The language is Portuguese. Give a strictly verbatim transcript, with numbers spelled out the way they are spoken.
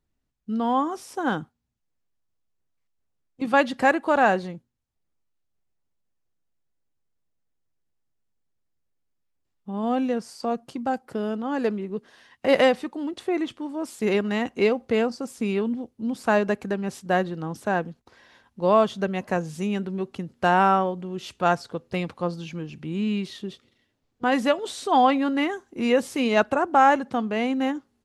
Nossa! E vai de cara e coragem. Olha só que bacana. Olha, amigo, é, é, fico muito feliz por você, né? Eu penso assim, eu não, não saio daqui da minha cidade, não, sabe? Gosto da minha casinha, do meu quintal, do espaço que eu tenho por causa dos meus bichos. Mas é um sonho, né? E assim, é trabalho também, né?